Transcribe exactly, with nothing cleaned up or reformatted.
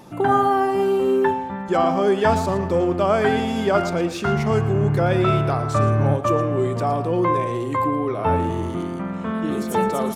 乖，也許一生到底，一切超出估計，但是我總會找到你鼓勵。